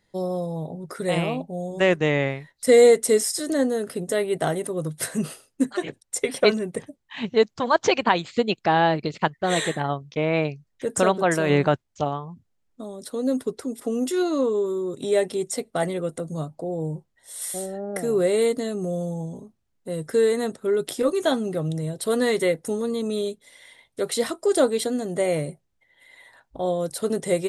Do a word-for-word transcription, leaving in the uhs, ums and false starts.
어, 어, 그래요? 네. 어, 네네. 제, 제 수준에는 굉장히 난이도가 높은 예, 책이었는데. 예, 동화책이 다 있으니까 이게 간단하게 나온 게 그쵸, 그런 걸로 그쵸. 읽었죠. 어, 저는 보통 공주 이야기 책 많이 읽었던 것 같고, 그 오, 외에는 뭐, 네, 그 외에는 별로 기억이 나는 게 없네요. 저는 이제 부모님이 역시 학구적이셨는데, 어, 저는 되게